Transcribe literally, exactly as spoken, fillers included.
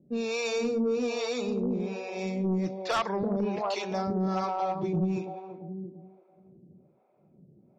تروي الكلاب به